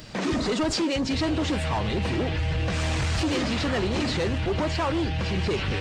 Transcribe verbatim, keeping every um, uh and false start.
谁说七年级生都是草莓族？七年级生的林依晨活泼俏丽，亲切可